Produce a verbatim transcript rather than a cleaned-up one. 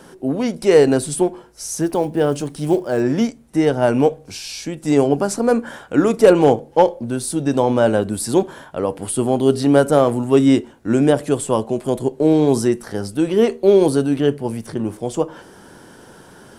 week-end. Ce sont ces températures qui vont littéralement chuter. On repassera même localement en dessous des normales de saison. Alors pour ce vendredi matin, vous le voyez, le mercure sera compris entre onze et treize degrés. onze degrés pour Vitry-le-François.